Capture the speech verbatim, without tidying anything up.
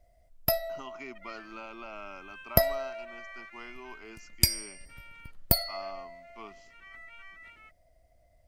Ok, la, la, la trama en este juego es que, um, pues,